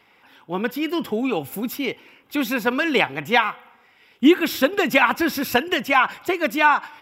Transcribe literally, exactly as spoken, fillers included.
我们基督徒有福气，就是什么两个家，一个神的家，这是神的家，这个家